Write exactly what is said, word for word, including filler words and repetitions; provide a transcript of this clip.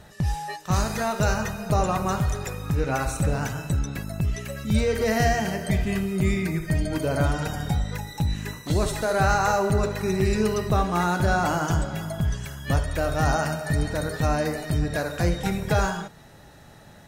Qarag'an balama graska ede bütünlüğü pudara Ostara otkıl pamada Battaga kıtar kay kıtar kay kimka